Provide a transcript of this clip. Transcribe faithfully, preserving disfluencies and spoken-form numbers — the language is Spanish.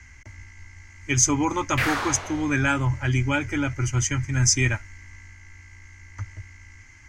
El soborno tampoco estuvo de lado, al igual que la persuasión financiera.